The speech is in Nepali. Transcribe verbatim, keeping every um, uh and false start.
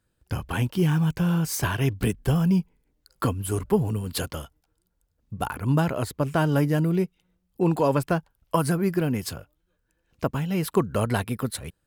तपाईँकी आमा त साह्रै वृद्ध अनि कमजोर पो हुनुहुन्छ त। बारम्बार अस्पताल लैजानुले उनको अवस्था अझ बिग्रनेछ। तपाईँलाई यसको डर लागेको छैन?